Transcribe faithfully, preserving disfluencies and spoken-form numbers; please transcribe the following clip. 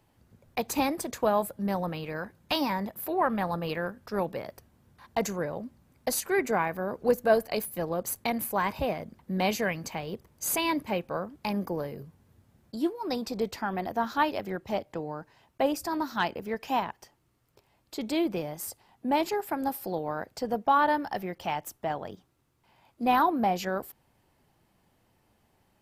a ten to twelve millimeter and four millimeter drill bit, a drill, a screwdriver with both a Phillips and flat head, measuring tape, sandpaper, and glue. You will need to determine the height of your pet door based on the height of your cat. To do this, measure from the floor to the bottom of your cat's belly. Now measure